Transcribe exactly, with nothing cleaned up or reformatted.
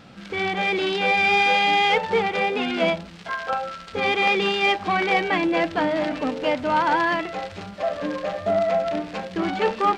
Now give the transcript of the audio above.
तेरे लिए तेरे लिए तेरे लिए खोले मैंने पलकों के द्वार, तुझको